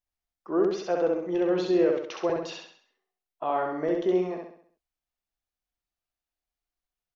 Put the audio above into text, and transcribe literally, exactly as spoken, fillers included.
Groups at the University of Twente are making